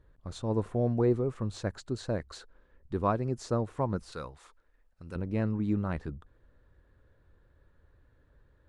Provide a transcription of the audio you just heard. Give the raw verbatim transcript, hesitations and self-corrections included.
I saw the form waver from sex to sex, dividing itself from itself, and then again reunited.